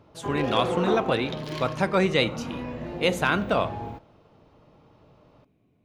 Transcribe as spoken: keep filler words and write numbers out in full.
ଶୁଣି ନ ଶୁଣିଲା ପରି କଥା କହି ଯାଇଛି। ଏ ଶାନ୍ତ